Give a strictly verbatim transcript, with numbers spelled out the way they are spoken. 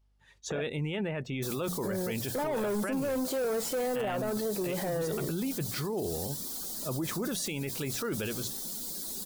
So in the end, they had to use a local referee and just call it a friendly. And it was, I believe, a draw, uh, which would have seen Italy through, but it was